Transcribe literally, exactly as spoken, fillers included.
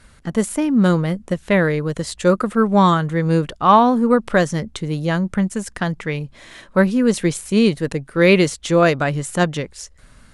At the same moment, the fairy, with a stroke of her wand, removed all who were present to the young prince's country, where he was received with the greatest joy by his subjects.